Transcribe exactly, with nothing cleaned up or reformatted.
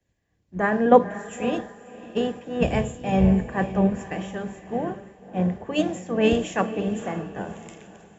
Dunlop Street, A P S N Katong Special School, and Queensway Shopping Centre.